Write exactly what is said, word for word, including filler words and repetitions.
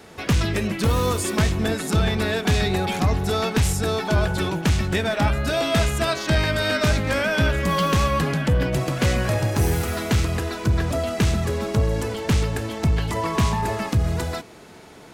En dus meint me zoine we je halt of so wat du ever achter sa scheme like